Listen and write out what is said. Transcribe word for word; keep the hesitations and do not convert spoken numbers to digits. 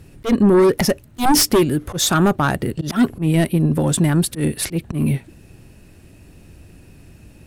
den måde altså indstillet på samarbejde langt mere end vores nærmeste slægtninge.